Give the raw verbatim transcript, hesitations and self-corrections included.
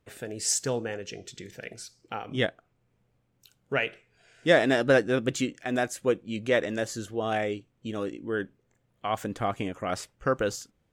and he's still managing to do things. Um, yeah. Right. Yeah. And, uh, but, but you, and that's what you get. And this is why, you know, we're often talking across purpose